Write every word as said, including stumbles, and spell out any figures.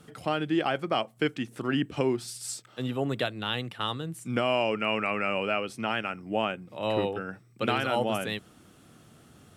quantity. I have about fifty-three posts. And you've only got nine comments? No, no, no, no. That was nine on one, oh, Cooper. But nine it was all on one. The same.